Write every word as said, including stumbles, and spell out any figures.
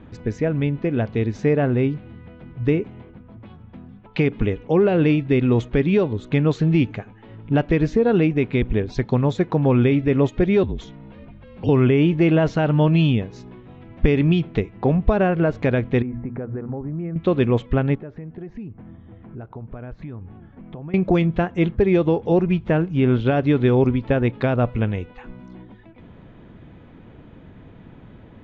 especialmente la tercera ley de Kepler o la ley de los periodos, que nos indica: la tercera ley de Kepler se conoce como ley de los periodos o ley de las armonías. Permite comparar las características del movimiento de los planetas entre sí. La comparación toma en cuenta el periodo orbital y el radio de órbita de cada planeta.